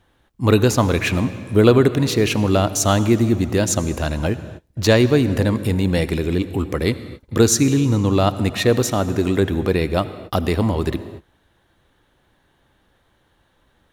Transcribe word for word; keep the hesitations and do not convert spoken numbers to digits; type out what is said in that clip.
മൃഗസംരക്ഷണം, വിളവെടുപ്പിന് ശേഷമുള്ള സാങ്കേതികവിദ്യാ സംവിധാനങ്ങൾ, ജൈവ ഇന്ധനം എന്നീ മേഖലകളിൽ ഉൾപ്പെടെ ബ്രസീലിൽ നിന്നുള്ള നിക്ഷേപ സാധ്യതകളുടെ രൂപരേഖ അദ്ദേഹം അവതരിപ്പിച്ചു.